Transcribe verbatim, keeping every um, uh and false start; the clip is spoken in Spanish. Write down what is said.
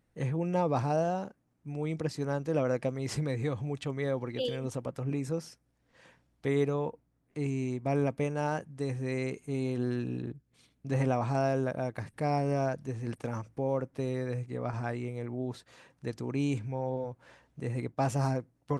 Es una bajada muy impresionante, la verdad que a mí sí me dio mucho miedo porque tenía Sí, los zapatos lisos, pero eh, vale la pena desde el, desde la bajada de la, la cascada, desde el transporte, desde que vas ahí en el bus de turismo, desde que pasas a- por